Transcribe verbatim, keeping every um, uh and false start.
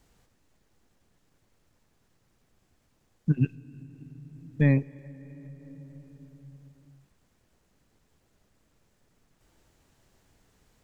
Uhum. Sim.